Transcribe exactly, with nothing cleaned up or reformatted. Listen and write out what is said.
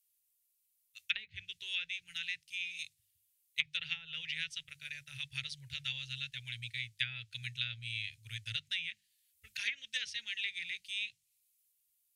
अनेक हिंदुत्ववादी म्हणालेत की एकतर हा लव जिहादचा प्रकार आहे. आता हा फारच मोठा दावा झाला, त्यामुळे मी काही त्या कमेंटला मी गृहीत धरत नाहीये. पण काही मुद्दे असे मांडले गेले की